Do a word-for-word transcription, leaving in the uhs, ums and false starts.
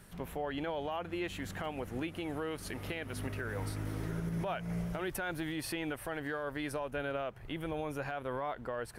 before, you know a lot of the issues come with leaking roofs and canvas materials. But how many times have you seen the front of your R Vs all dented up, even the ones that have the rock guards?